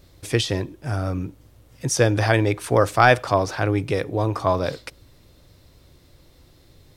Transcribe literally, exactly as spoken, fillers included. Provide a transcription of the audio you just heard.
efficient. Um, instead of having to make four or five calls, how do we get one call that